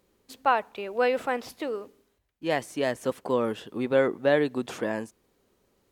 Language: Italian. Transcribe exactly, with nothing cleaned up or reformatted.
Party. Were you friends too? Yes, yes, of course. We were very good friends.